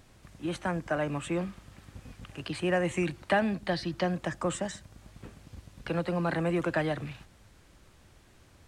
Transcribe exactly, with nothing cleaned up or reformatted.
Y es tanta la emoción que quisiera decir tantas y tantas cosas que no tengo más remedio que callarme.